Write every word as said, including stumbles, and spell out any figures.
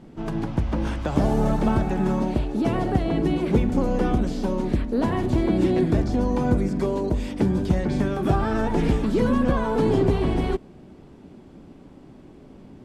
The whole world about to know. Yeah, baby. We put on the show. Life changing. And let your worries go and catch a vibe. You know we need it.